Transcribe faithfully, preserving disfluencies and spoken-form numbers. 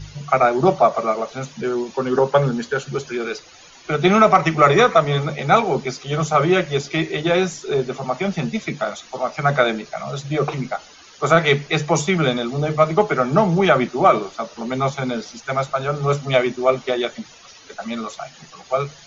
cara a Europa, para las relaciones de, con Europa en el Ministerio de Asuntos Exteriores. Pero tiene una particularidad también en, en algo, que es que yo no sabía, que es que ella es eh, de formación científica, es formación académica, ¿no? Es bioquímica. Cosa que es posible en el mundo diplomático, pero no muy habitual. O sea, por lo menos en el sistema español no es muy habitual que haya científicos, que también los hay. Con lo cual,